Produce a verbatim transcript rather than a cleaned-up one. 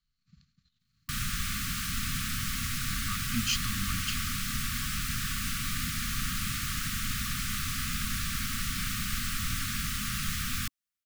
Отлично, мальчик.